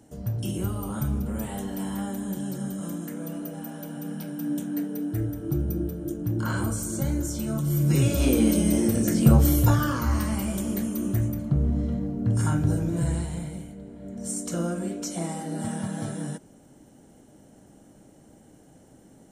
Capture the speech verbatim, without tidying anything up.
Your umbrella, umbrella. I'll sense your fears, your fight. I'm the mad storyteller.